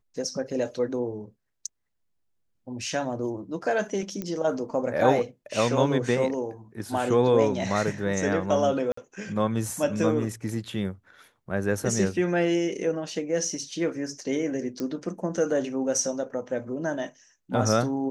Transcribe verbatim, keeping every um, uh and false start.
fez com aquele ator do... Como chama? Do, do Karate Kid lá, do Cobra É o, Kai. é o nome Cholo, bem. Cholo Isso, Cholo Mariduenha. Não Maruduem, sei é nem o falar o nome, negócio. nomes, Mas nome tu, esquisitinho. Mas essa esse mesmo. filme aí eu não cheguei a assistir, eu vi os trailers e tudo por conta da divulgação da própria Bruna, né? Mas Aham. tu